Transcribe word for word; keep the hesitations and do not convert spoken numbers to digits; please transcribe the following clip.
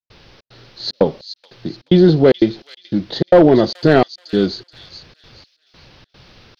So, the easiest way to tell when a sound is